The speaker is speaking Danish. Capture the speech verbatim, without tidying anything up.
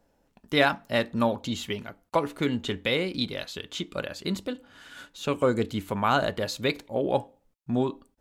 det er, at når de svinger golfkøllen tilbage i deres chip og deres indspil, så rykker de for meget af deres vægt over mod